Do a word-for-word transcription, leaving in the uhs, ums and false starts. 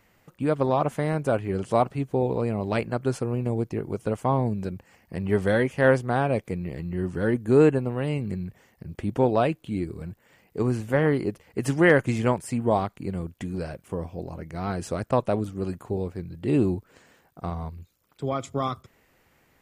you have a lot of fans out here. There's a lot of people, you know, lighting up this arena with your with their phones, and, and you're very charismatic, and and you're very good in the ring, and, and people like you. And it was very it, it's rare because you don't see Rock, you know, do that for a whole lot of guys. So I thought that was really cool of him to do. Um, to watch Rock